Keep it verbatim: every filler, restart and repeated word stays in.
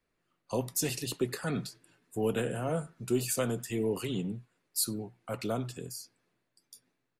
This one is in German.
Hauptsächlich bekannt wurde er durch seine Theorien zu Atlantis.